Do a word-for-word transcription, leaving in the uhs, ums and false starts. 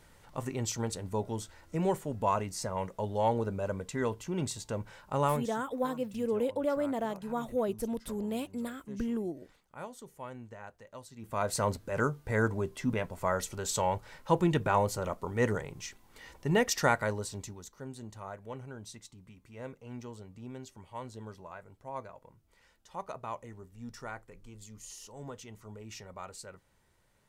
of the instruments and vocals, a more full-bodied sound along with a metamaterial tuning system allowing I also find that the L C D five sounds better paired with tube amplifiers for this song, helping to balance that upper mid-range. The next track I listened to was Crimson Tide one hundred sixty B P M Angels and Demons from Hans Zimmer's Live in Prague album. Talk about a review track that gives you so much information about a set of